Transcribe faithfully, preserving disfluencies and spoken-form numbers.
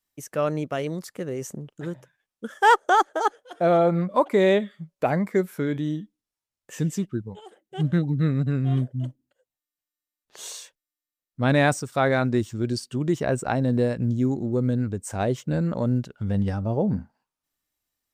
Ist gar nie bei uns gewesen. Gut. Ähm, okay, danke für die Prinzipübung. Meine erste Frage an dich: Würdest du dich als eine der New Women bezeichnen und wenn ja, warum?